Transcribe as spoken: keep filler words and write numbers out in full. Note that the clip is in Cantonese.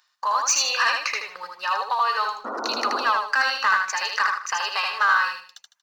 嗰次喺屯門友愛路見到有雞蛋仔格仔餅賣。